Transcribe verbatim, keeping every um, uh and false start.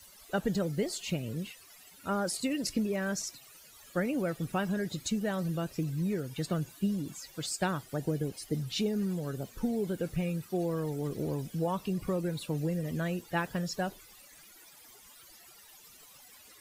up until this change, uh, students can be asked for anywhere from five hundred to two thousand bucks a year just on fees for stuff, like whether it's the gym or the pool that they're paying for, or, or walking programs for women at night, that kind of stuff.